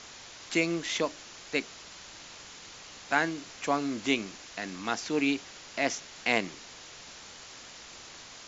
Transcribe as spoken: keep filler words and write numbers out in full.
Chng Seok Tin, Tan Chuan Jin and Masuri S N